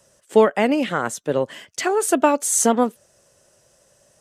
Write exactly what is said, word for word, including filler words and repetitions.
for any hospital. Tell us about some of